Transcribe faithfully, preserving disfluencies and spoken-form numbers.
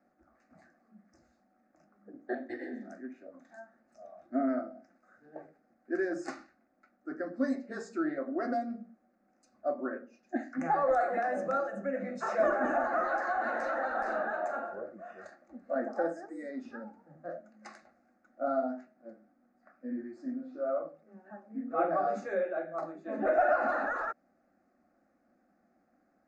Not your show. Uh, it is The Complete History of Women Abridged. All right, guys. Well, it's been a good show. By Testation. Uh, any of you seen the show? I probably should. I probably should.